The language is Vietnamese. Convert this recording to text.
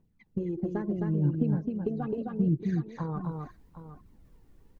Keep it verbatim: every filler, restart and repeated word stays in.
Thì thật ra thì khi mà khi mà kinh doanh kinh doanh thì